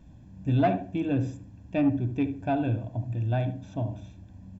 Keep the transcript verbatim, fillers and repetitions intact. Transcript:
The light pillars tend to take colour of the light source.